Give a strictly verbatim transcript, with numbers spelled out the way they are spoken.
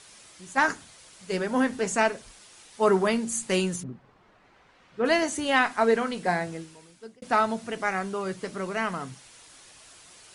Quizás debemos empezar por Gwen Stensbrück. Yo le decía a Verónica en el momento en que estábamos preparando este programa